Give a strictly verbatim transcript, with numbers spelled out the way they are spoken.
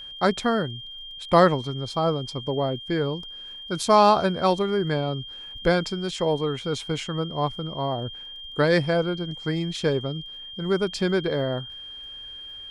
I turned, startled in the silence of the wide field, and saw an elderly man, bent in the shoulders as fishermen often are, grey-headed and clean-shaven, and with a timid air.